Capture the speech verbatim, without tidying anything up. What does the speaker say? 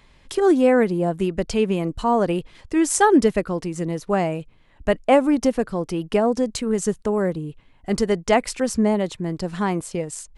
peculiarity of the Batavian polity threw some difficulties in his way, but every difficulty gelded to his authority and to the dexterous management of Heinsius.